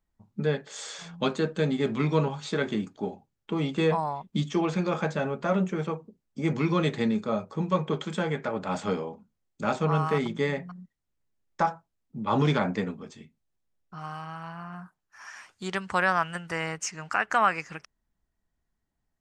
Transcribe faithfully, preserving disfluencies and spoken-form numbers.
근데 어쨌든 이게 물건은 확실하게 있고 또 이게 어, 이쪽을 생각하지 않으면 다른 쪽에서 이게 물건이 되니까 금방 또 투자하겠다고 나서요. 아, 나서는데 이게 딱 마무리가 안 되는 거지. 아, 이름 버려놨는데 지금 깔끔하게 그렇게